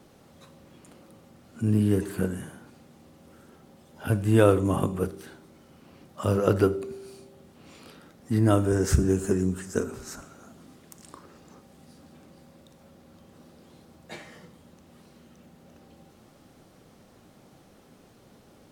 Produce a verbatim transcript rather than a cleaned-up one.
नियत करें। हदिया और मोहब्बत और अदब जनाब रसूल करीम की तरफ से।